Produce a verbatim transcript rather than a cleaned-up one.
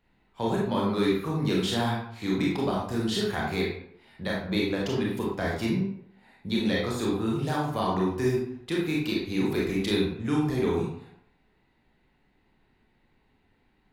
Hầu hết mọi người không nhận ra hiểu biết của bản thân rất hạn hẹp, đặc biệt là trong lĩnh vực tài chính, nhưng lại có xu hướng lao vào đầu tư trước khi kịp hiểu về thị trường luôn thay đổi.